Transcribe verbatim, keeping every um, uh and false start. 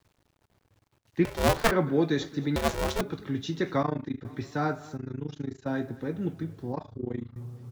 Ты плохо работаешь, к тебе невозможно подключить аккаунты и подписаться на нужные сайты, поэтому ты плохой.